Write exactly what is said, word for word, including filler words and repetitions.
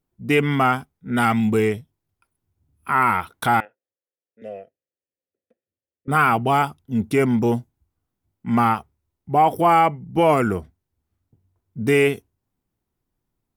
dị mma na mgbe a ka nọ na-agba nke mbụ ma gbakwa bọọlụ dị